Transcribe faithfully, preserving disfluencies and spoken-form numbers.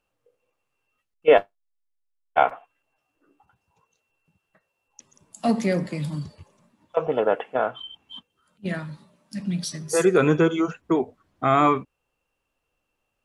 Yeah. Yeah. Okay, okay. Huh. Something like that, yeah. Yeah, that makes sense. There is another use too. Uh,